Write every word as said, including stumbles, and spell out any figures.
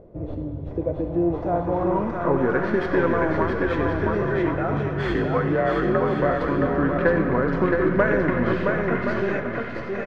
Still got that dual tie going on? Oh yeah, that shit still on, man. That shit still on. Shit, what you already know about twenty-three K, man. twenty-three bands, man.